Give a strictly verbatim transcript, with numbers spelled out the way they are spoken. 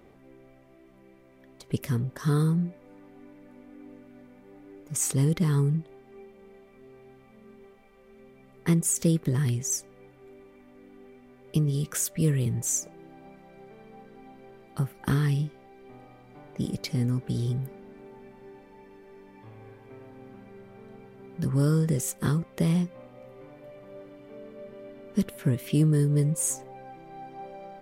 to become calm, to slow down and stabilize in the experience of I, the eternal being. The world is out there, but for a few moments